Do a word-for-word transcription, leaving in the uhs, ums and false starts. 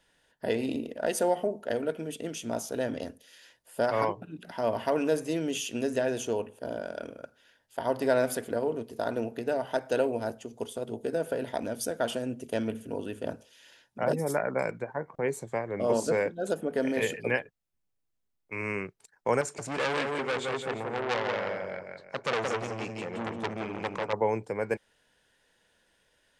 هي... هيسوحوك، هيقول لك مش امشي مع السلامة يعني. اه. فحاول حاول حاول الناس دي، مش الناس دي عايزة شغل. ف... فحاول تيجي على نفسك في الأول وتتعلم وكده، وحتى لو هتشوف كورسات وكده فالحق نفسك عشان تكمل في الوظيفة يعني. ايوه، بس لا لا، دي حاجه كويسه فعلا. اه بص، بس آه، للأسف ما كملش برضه. نا- مم. هو ناس كتير قوي كده شايفه ان هو آه، حتى لو زميل ليك، يعني انت بتقول ان كهرباء وانت مدني،